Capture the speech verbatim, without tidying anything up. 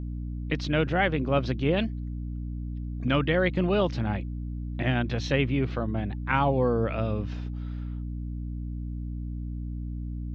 It's no driving gloves again. No Derek and Will tonight. And to save you from an hour of